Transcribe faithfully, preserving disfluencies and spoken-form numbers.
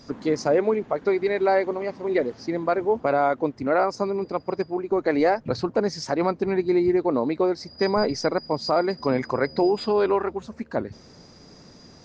porque sabemos el impacto que tienen las economías familiares. Sin embargo, para continuar avanzando en un transporte público de calidad, resulta necesario mantener el equilibrio económico del sistema y ser responsables con el correcto uso de los recursos fiscales.